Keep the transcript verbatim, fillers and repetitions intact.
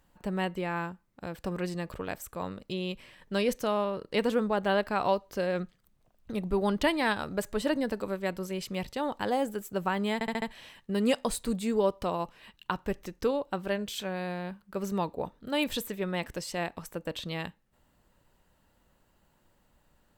te media w tą rodzinę królewską. I no jest to, ja też bym była daleka od jakby łączenia bezpośrednio tego wywiadu z jej śmiercią, ale zdecydowanie no nie ostudziło to apetytu, a wręcz go wzmogło. No i wszyscy wiemy, jak to się ostatecznie